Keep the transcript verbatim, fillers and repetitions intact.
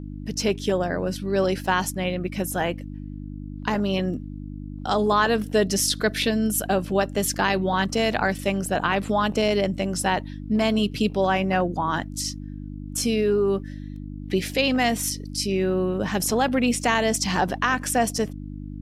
particular was really fascinating because, like, I mean, a lot of the descriptions of what this guy wanted are things that I've wanted and things that many people I know want. To be famous, to have celebrity status, to have access to